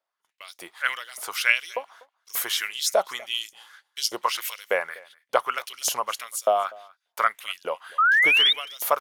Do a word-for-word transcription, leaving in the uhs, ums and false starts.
È un ragazzo serio, professionista, quindi penso che possa fare bene. Da quel lato lì sono abbastanza tranquillo. Per quel che riguarda il far